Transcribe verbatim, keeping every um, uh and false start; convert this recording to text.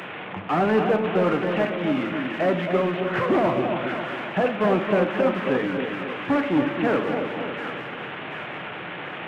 On this episode of Techies, Edge goes wrong. Headphones start surfacing. Parking is terrible.